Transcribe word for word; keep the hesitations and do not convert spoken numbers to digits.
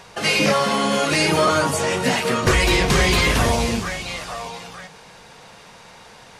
The only ones that can bring it, bring it home.